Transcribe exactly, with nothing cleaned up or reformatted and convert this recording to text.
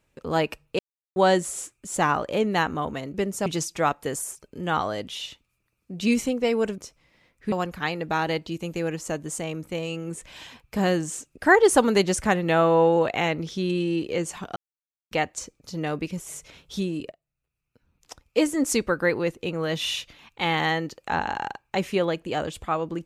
Like, it was Sal in that moment been so just dropped this knowledge, do you think they would have been unkind about it? Do you think they would have said the same things? Because Kurt is someone they just kind of know, and he is get to know because he isn't super great with English, and uh, I feel like the others probably